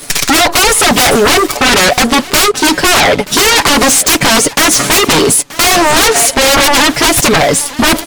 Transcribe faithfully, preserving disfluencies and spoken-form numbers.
You'll also get one quarter of the thank you card. Here are the stickers as freebies. I love spoiling our customers. With